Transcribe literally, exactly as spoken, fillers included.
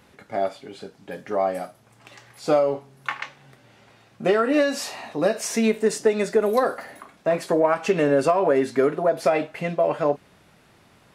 capacitors that, that dry up. So there it is. Let's see if this thing is going to work. Thanks for watching, and as always, go to the website pinball help.